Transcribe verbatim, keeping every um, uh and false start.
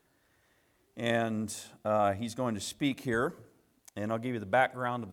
And uh, he's going to speak here, and I'll give you the background of